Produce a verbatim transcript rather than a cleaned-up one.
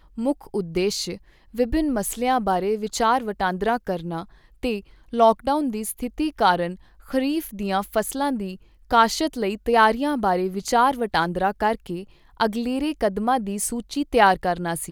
ਮੁੱਖ ਉਦੇਸ਼ ਵਿਭਿੰਨ ਮਸਲਿਆਂ ਬਾਰੇ ਵਿਚਾਰ ਵਟਾਂਦਰਾ ਕਰਨਾ ਤੇ ਲੌਕਡਾਊਨ ਦੀ ਸਥਿਤੀ ਕਾਰਨ ਖ਼ਰੀਫ਼ ਦੀਆਂ ਫ਼ਸਲਾਂ ਦੀ ਕਾਸ਼ਤ ਲਈ ਤਿਆਰੀਆਂ ਬਾਰੇ ਵਿਚਾਰ ਵਟਾਂਦਰਾ ਕਰਕੇ ਅਗਲੇਰੇ ਕਦਮਾਂ ਦੀ ਸੂਚੀ ਤਿਆਰ ਕਰਨਾ ਸੀ।